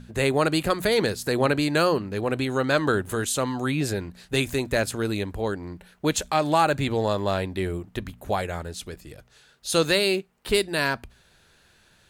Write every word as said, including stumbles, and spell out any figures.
They want to become famous. They want to be known. They want to be remembered for some reason. They think that's really important, which a lot of people online do, to be quite honest with you. So they kidnap